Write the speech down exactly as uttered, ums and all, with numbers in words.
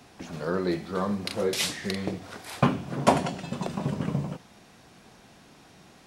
It's an early drum type machine.